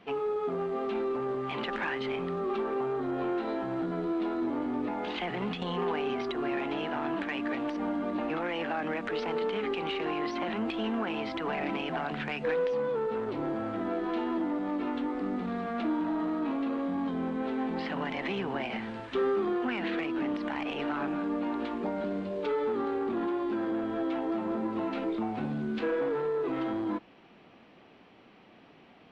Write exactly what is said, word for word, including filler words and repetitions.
Enterprising. seventeen ways to wear an Avon fragrance. Your Avon representative can show you seventeen ways to wear an Avon fragrance. So whatever you wear, wear fragrance by Avon.